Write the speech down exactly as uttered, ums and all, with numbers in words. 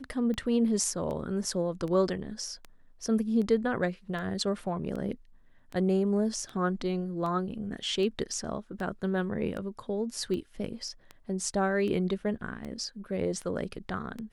had come between his soul and the soul of the wilderness, something he did not recognize or formulate, a nameless, haunting longing that shaped itself about the memory of a cold, sweet face and starry, indifferent eyes, gray as the lake at dawn.